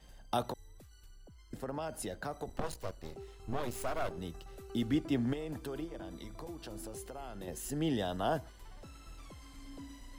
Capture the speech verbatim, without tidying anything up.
Ako informacija kako postati moj saradnik i biti mentoriran i coachan sa strane Smiljana,